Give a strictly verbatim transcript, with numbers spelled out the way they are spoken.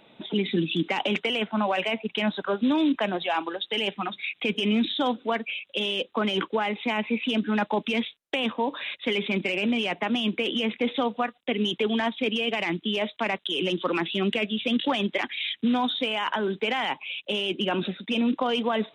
se le solicita el teléfono. Valga decir que nosotros nunca nos llevamos los teléfonos, se tiene un software eh, con el cual se hace siempre una copia espejo, se les entrega inmediatamente y este software permite una serie de garantías para que la información que allí se encuentra no sea adulterada. Eh, digamos, eso tiene un código alfanumérico